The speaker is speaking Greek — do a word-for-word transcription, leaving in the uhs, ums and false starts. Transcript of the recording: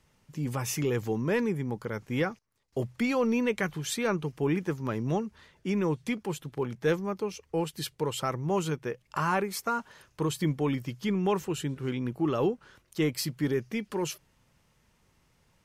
τη βασιλευωμένη δημοκρατία, οποίον είναι κατ' ουσίαν το πολίτευμα ημών, είναι ο τύπος του πολιτεύματος ώστις προσαρμόζεται άριστα προς την πολιτική μόρφωση του ελληνικού λαού και εξυπηρετεί προς